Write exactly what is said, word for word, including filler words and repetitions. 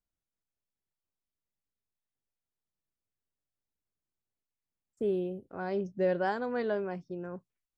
Sí, ay, de verdad no me lo imagino.